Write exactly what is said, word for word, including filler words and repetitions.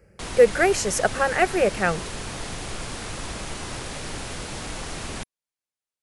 Good gracious, upon every account.